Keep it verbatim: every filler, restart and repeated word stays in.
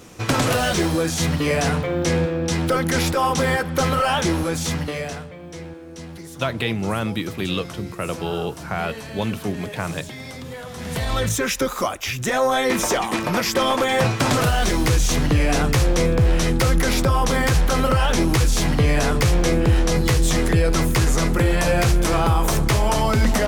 Нравилось мне, только чтобы это нравилось мне. That game ran beautifully, looked incredible, had wonderful mechanics. Делай все, что хочешь, делай все, но чтобы это нравилось мне, только чтобы это нравилось мне. Нет секретов и запретов, только